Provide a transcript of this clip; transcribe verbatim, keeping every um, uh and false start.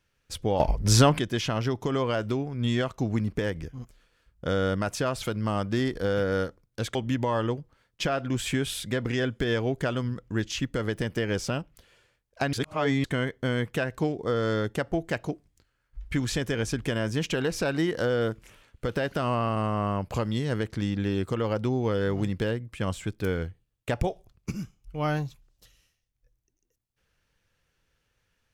Espoir. Disons qu'il est échangé au Colorado, New York ou Winnipeg. Mm. Euh, Mathias fait demander euh, est-ce que Colby Barlow, Chad Lucius, Gabriel Perreault, Callum Ritchie peuvent être intéressants. Un, un caco, euh, Capo Caco, puis aussi intéresser le Canadien. Je te laisse aller euh, peut-être en premier avec les, les Colorado euh, Winnipeg, puis ensuite euh, Capo. Ouais.